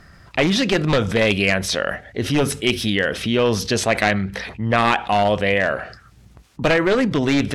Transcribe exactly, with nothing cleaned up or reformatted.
I usually give them a vague answer. It feels icky, or it feels just like I'm not all there. But I really believe